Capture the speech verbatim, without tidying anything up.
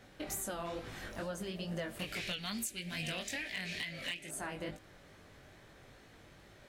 So I was living there for a couple months with my daughter, and, and I decided